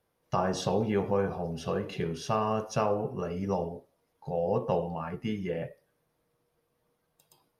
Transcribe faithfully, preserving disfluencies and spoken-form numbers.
大嫂要去洪水橋沙洲里路嗰度買啲嘢